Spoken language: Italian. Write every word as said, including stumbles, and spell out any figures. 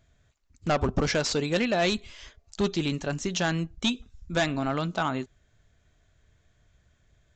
Dopo il processo di Galilei, tutti gli intransigenti vengono allontanati